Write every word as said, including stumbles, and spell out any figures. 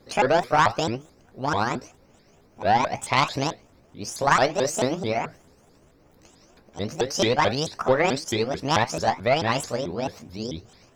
turbo frosting wand, the attachment, you slide this in here into the tube. I've used quarter inch tube, which matches up very nicely with the